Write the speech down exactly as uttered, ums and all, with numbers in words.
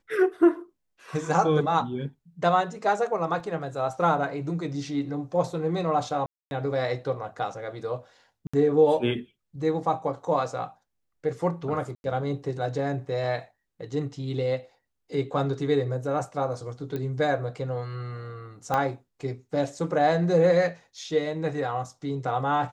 Esatto, ma Oddio. davanti a casa con la macchina in mezzo alla strada e dunque dici non posso nemmeno lasciare la macchina dove è e torno a casa, capito? Devo, Sì, devo fare qualcosa. Per fortuna che chiaramente la gente è, è gentile e quando ti vede in mezzo alla strada, soprattutto d'inverno, e che non sai che verso prendere, scende, ti dà una spinta alla macchina.